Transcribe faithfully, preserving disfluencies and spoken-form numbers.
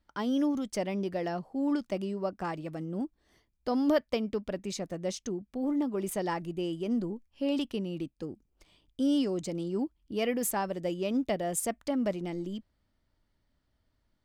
ಐನೂರು ಚರಂಡಿಗಳ ಹೂಳು ತೆಗೆಯುವ ಕಾರ್ಯವನ್ನು ತೊಂಬತ್ತೆಂಟು ಪ್ರತಿಶತದಷ್ಟು ಪೂರ್ಣಗೊಳಿಸಲಾಗಿದೆ ಎಂದು ಹೇಳಿಕೆ ನೀಡಿತ್ತು. ಈ ಯೋಜನೆಯು ಎರಡು ಸಾವಿರದ ಎಂಟರ ಸೆಪ್ಟೆಂಬರಿನಲ್ಲಿ